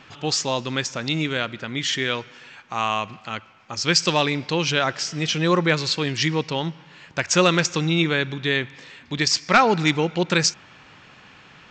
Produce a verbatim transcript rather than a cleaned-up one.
poslal do mesta Ninive, aby tam išiel a, a, a zvestoval im to, že ak niečo neurobia so svojím životom, tak celé mesto Ninive bude, bude spravodlivo potrestané.